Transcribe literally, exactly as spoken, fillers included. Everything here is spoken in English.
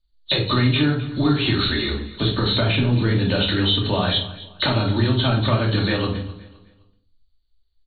At Grainger, we're here for you with professional-grade industrial supplies. Count on real-time product availability.